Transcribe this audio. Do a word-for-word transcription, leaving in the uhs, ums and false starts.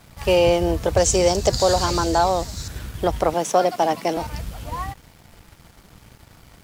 Que nuestro presidente pues los ha mandado los profesores para que los